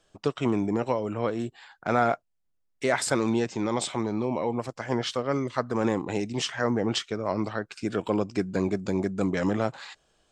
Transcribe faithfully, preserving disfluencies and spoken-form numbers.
منطقي من دماغه، او اللي هو ايه، انا ايه احسن امنياتي؟ ان انا اصحى من النوم اول ما افتح عيني اشتغل لحد ما انام. هي دي مش الحيوان، ما بيعملش كده، وعنده حاجات كتير غلط جدا جدا جدا بيعملها.